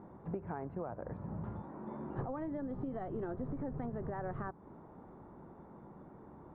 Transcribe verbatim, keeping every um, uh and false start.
be kind to others. I wanted them to see that, you know, just because things like that are happening,